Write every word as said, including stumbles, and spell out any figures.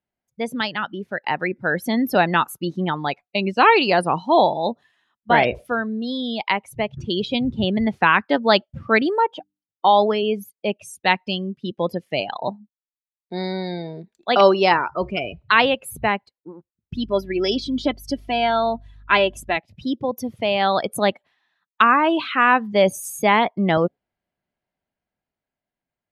this might not be for every person. So I'm not speaking on like anxiety as a whole. But right. for me, expectation came in the fact of like pretty much always expecting people to fail. Mm. Like, oh, yeah. Okay. I expect people's relationships to fail. I expect people to fail. It's like I have this set note